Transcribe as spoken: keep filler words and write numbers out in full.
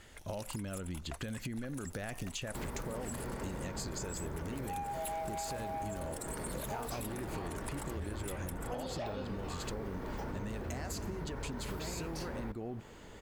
all came out of Egypt. And if you remember back in chapter twelve in Exodus, as they were leaving, it said, you know, I'll, I'll read it for you. The people of Israel had also done as Moses told them, and they had asked the Egyptians for silver and gold